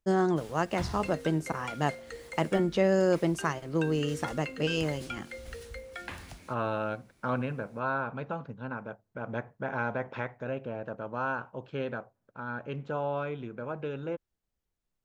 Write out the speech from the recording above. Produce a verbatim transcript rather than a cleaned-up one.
เมือง หรือว่าแกชอบแบบเป็นสายแบบแอดเวนเชอร์ เป็นสายลุย สายแบ็คเป้อะไรเงี้ย เอ่อเอาเน้นแบบว่าไม่ต้องถึงขนาดแบบแบบแบ็คแบ็คอ่าแบ็คแพ็คก็ได้แกแต่แบบว่าโอเคแบบอ่าเอนจอยหรือแบบว่าเดินเล่น